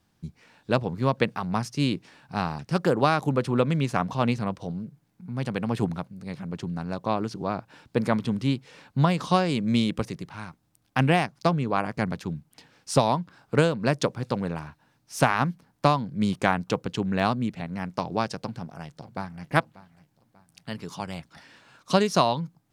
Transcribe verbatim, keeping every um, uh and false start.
แล้วผมคิดว่าเป็นอัมมัสที่ถ้าเกิดว่าคุณประชุมแล้วไม่มีสามข้อนี้สำหรับผมไม่จำเป็นต้องประชุมครับในการประชุมนั้นแล้วก็รู้สึกว่าเป็นการประชุมที่ไม่ค่อยมีประสิทธิภาพอันแรกต้องมีวาระการประชุมสองเริ่มและจบให้ตรงเวลาสามต้องมีการจบประชุมแล้วมีแผนงานต่อว่าจะต้องทำอะไรต่อบ้างนะครับนั่นคือข้อแรกข้อที่สอง